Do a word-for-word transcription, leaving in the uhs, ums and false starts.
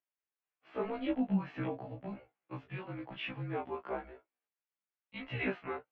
Само небо было серо-голубым, с белыми кучевыми облаками. Интересно,